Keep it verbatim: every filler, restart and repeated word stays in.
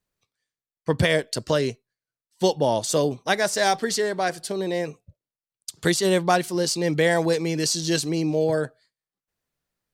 prepared to play football. So, like I said, I appreciate everybody for tuning in. Appreciate everybody for listening, bearing with me. This is just me more